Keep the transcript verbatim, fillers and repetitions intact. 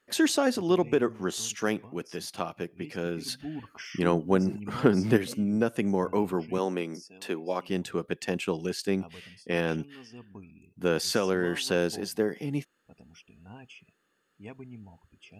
Exercise a little bit of restraint with this topic because, you know, when, when there's nothing more overwhelming to walk into a potential listing and the seller says, "Is there anything